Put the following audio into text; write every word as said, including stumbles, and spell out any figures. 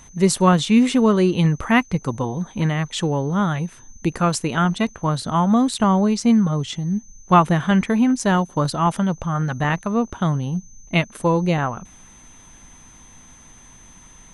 This was usually impracticable in actual life because the object was almost always in motion, while the hunter himself was often upon the back of a pony at full gallop.